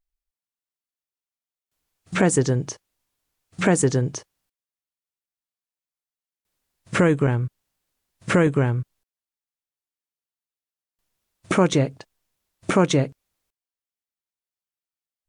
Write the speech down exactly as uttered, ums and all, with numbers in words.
President, president. Program, program. Project, project.